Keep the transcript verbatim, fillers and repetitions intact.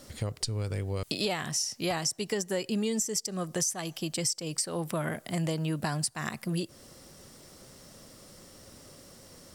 back up to where they were. Yes, yes, because the immune system of the psyche just takes over and then you bounce back. We